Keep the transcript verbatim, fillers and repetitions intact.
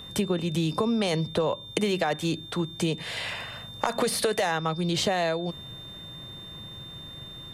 articoli di commento dedicati tutti a questo tema, quindi c'è un